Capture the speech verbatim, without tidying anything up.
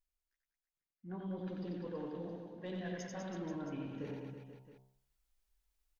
Non molto tempo dopo venne arrestato nuovamente.